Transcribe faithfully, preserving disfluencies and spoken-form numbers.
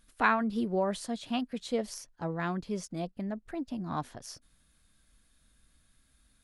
found he wore such handkerchiefs around his neck in the printing office.